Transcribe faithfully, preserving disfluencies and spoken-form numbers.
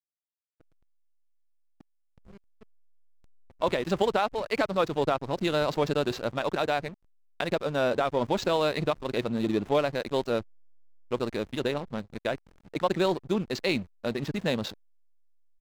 Oké, okay, het is een volle tafel. Ik heb nog nooit zo'n volle tafel gehad hier uh, als voorzitter, dus uh, voor mij ook een uitdaging. En ik heb een, uh, daarvoor een voorstel uh, in gedachten wat ik even aan jullie wil voorleggen. Ik wil het, uh, ik geloof dat ik uh, vier delen had, maar kijk. Ik, wat ik wil doen is één, uh, de initiatiefnemers